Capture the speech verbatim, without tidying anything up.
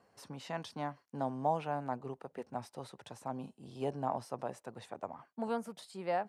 miesięcznie, no może na grupę piętnaście osób czasami jedna osoba jest tego świadoma. Mówiąc uczciwie,